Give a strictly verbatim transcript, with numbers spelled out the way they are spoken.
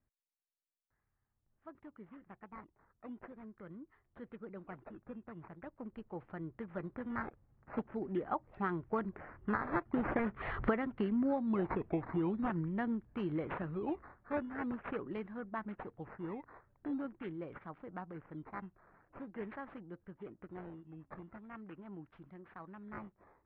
Vâng, thưa quý vị và các bạn, ông Trương Anh Tuấn, Chủ tịch Hội đồng Quản trị kiêm Tổng Giám đốc Công ty Cổ phần Tư vấn Thương mại Dịch vụ Địa ốc Hoàng Quân, mã hát quy xê, vừa đăng ký mua mười triệu cổ phiếu nhằm nâng tỷ lệ sở hữu hơn hai mươi triệu lên hơn ba mươi triệu cổ phiếu, tương đương tỷ lệ sáu phẩy ba mươi bảy phần trăm. Dự kiến giao dịch được thực hiện từ ngày chín tháng năm đến ngày chín tháng sáu năm nay.